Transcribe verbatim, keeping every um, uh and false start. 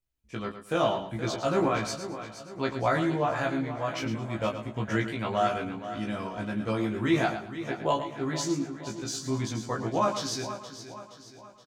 particular film because otherwise, like, why are you wa- having me watch a movie about people drinking a lot and you know, and then going into rehab? Like, well, the reason that this movie is important to watch is it